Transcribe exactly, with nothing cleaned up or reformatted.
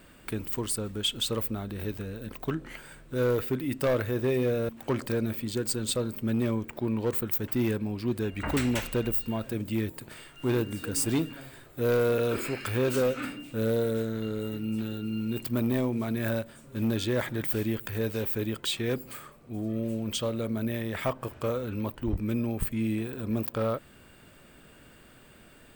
كانت فرصة باش اشرفنا على هذا الكل. في الإطار هذايا قلت أنا في جلسة إن شاء الله نتمنى تكون غرفة الفتية موجودة بكل مختلف معتمديات ولاد القصرين. فوق هذا نتمنى معناها النجاح للفريق هذا، فريق شاب وإن شاء الله معناها يحقق المطلوب منه في منطقة